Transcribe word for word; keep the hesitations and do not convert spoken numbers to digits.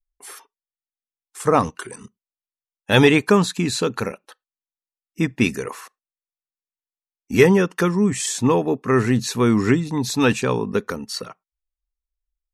Франклин. Американский Сократ. Эпиграф. Я не откажусь снова прожить свою жизнь с начала до конца.